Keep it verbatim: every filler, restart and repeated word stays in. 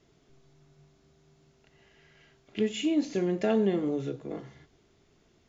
включи инструментальную музыку